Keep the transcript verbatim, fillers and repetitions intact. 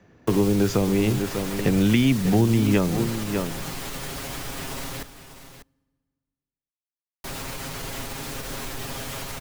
Govindasamy and Lee Boon Young.